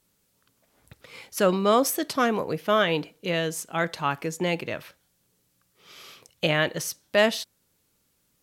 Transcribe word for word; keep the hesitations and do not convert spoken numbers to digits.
So most of the time what we find is our talk is negative. And especially